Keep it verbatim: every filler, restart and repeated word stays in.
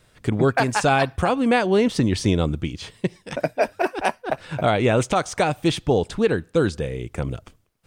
Could work inside. Probably Matt Williamson you're seeing on the beach. All right, yeah, let's talk Scott Fish Bowl. Twitter Thursday coming up.